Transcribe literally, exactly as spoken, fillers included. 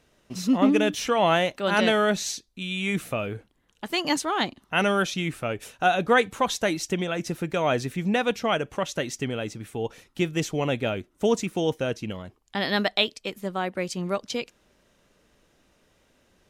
I'm going to try Go on, Anerus eupho. I think that's right. Anerus eupho. Uh, a great prostate stimulator for guys. If you've never tried a prostate stimulator before, give this one a go. forty-four thirty-nine. And at number eight, it's the vibrating rock chick.